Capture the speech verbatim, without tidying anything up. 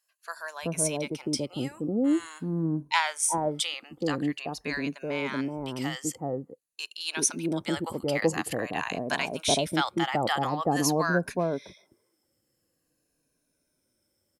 for her legacy, for her legacy to continue, to continue mm, as, as James, Doctor James Barry the man, because, because you know, some people will be like, well, who cares after I die? But I think she felt that I've done all of this work.